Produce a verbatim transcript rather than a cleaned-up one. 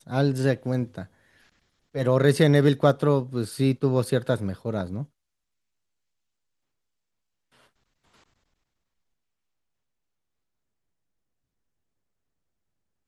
Haz de cuenta. Pero Resident Evil cuatro, pues sí tuvo ciertas mejoras, ¿no?